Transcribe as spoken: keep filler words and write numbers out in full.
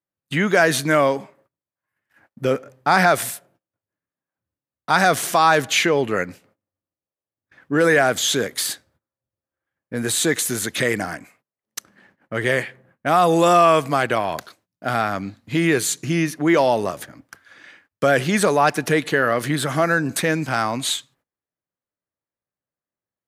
You guys know the I have I have five children. Really, I have six. And the sixth is a canine. Okay? Now, I love my dog. Um, he is, he's, we all love him. But he's a lot to take care of. He's one hundred ten pounds.